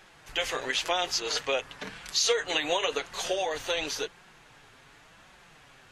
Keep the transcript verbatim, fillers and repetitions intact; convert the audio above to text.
different responses, but certainly one of the core things that